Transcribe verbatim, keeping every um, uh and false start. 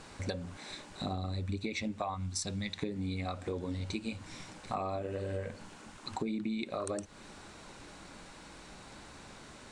मतलब application form submit करनी है आप लोगों ने, ठीक है। और कोई भी